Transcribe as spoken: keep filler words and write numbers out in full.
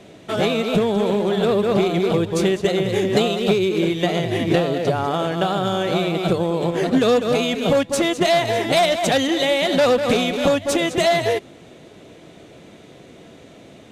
पुछदे नहीं लैंड जाना तो लोकी पुछदे ए चले लोकी पुछदे।